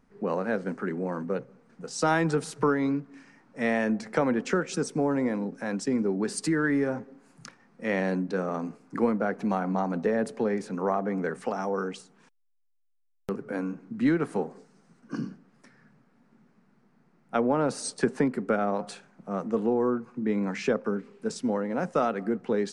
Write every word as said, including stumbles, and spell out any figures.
well, it has been pretty warm, but the signs of spring, and coming to church this morning and, and seeing the wisteria, and um, going back to my mom and dad's place and robbing their flowers. It's really been beautiful. I want us to think about uh, the Lord being our shepherd this morning, and I thought a good place